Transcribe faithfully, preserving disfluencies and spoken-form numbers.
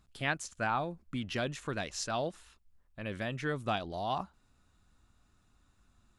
Canst thou be judge for thyself, an avenger of thy law?